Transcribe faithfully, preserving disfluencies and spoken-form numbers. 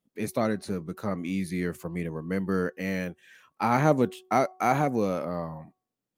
it started to become easier for me to remember. And I have a I, I have a um